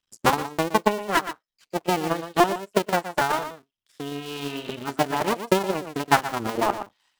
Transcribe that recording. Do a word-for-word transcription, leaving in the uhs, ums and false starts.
Porque não tem situação que você merece uma explicação melhor.